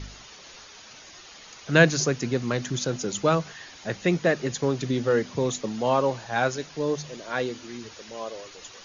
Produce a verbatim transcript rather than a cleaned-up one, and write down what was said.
And I'd just like to give my two cents as well. I think that it's going to be very close. The model has it close, and I agree with the model on this one.